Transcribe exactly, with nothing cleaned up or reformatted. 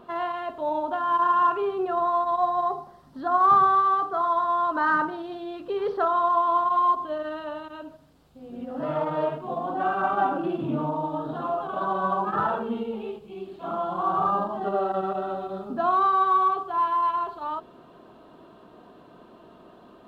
Pont d'Avignon, j'entends mamie qui chante. Sur le pont d'Avignon, j'entends mamie qui chante. Dans